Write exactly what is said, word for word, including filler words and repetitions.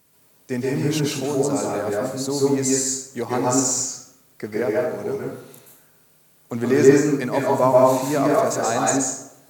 den himmlischen Thronsaal werfen, so wie es Johannes gewährt wurde. Und wir lesen in Offenbarung vier, Vers eins,